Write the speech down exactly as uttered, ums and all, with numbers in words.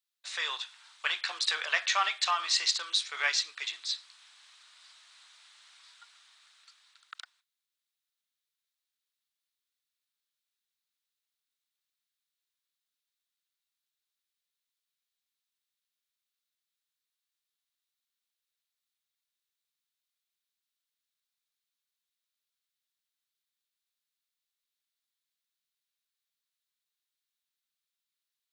field when it comes to electronic timing systems for racing pigeons.